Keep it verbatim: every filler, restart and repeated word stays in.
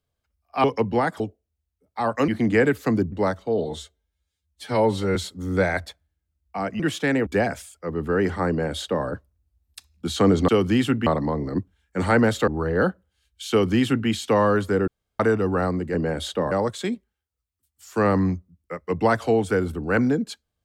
A, a black hole, our, you can get it from the black holes, tells us that uh, understanding of death of a very high mass star, the sun is not, so these would be not among them, and high mass stars are rare, so these would be stars that are dotted around the high mass star galaxy from uh, black holes that is the remnant